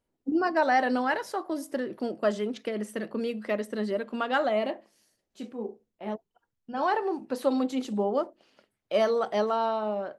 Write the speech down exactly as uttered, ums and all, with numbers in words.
Uma galera, não era só com os estran com com a gente que era estran comigo que era estrangeira, com uma galera, tipo, ela não era uma pessoa muito gente boa, ela ela